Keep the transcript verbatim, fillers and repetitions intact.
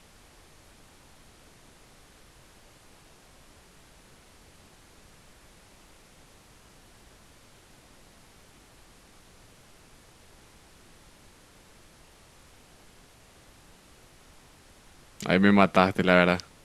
Ahí me mataste, la verdad.